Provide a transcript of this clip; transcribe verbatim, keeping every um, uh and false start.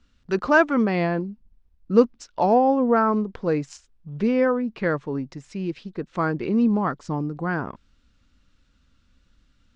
The clever man looked all around the place very carefully to see if he could find any marks on the ground.